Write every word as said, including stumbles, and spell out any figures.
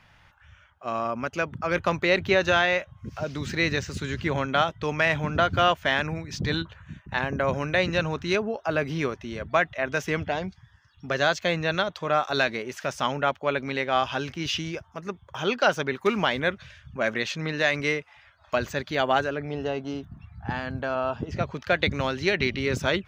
uh, मतलब अगर compare किया जाए दूसरे जैसे सुजुकी होंडा, तो मैं होंडा का फ़ैन हूँ स्टिल, एंड होंडा इंजन होती है वो अलग ही होती है, but at the same time Bajaj का इंजन ना थोड़ा अलग है। इसका साउंड आपको अलग मिलेगा, हल्की सी मतलब हल्का सा बिल्कुल माइनर वाइब्रेशन मिल जाएंगे, पल्सर की आवाज़ अलग मिल जाएगी, एंड uh, इसका खुद का टेक्नोलॉजी है डी टी एस आई,